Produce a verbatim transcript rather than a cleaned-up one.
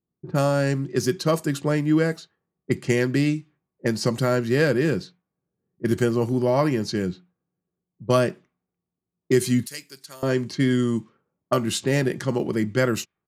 time. Is it tough to explain U X? It can be. And sometimes, yeah, it is. It depends on who the audience is. But if you take the time to understand it and come up with a better